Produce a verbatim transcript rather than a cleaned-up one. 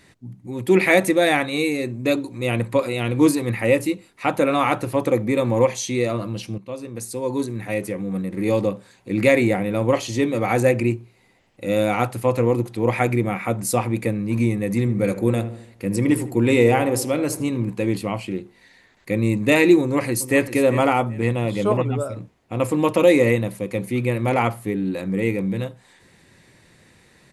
وطول حياتي بقى يعني ايه ده ج- يعني ب- يعني جزء من حياتي، حتى لو انا قعدت فتره كبيره ما اروحش أو مش منتظم، بس هو جزء من حياتي عموما الرياضه. الجري يعني لو ما بروحش جيم ابقى عايز اجري. آه، قعدت فتره برضو كنت بروح اجري مع حد صاحبي، كان يجي يناديني من البلكونه، كان زميلي في الكليه يعني، بس بقالنا سنين ما بنتقابلش ما اعرفش ليه. كان يدهلي ونروح استاد كده، ملعب هنا جنبنا. الشغل انا في بقى. انا في المطريه هنا، فكان في جن- ملعب في الاميريه جنبنا.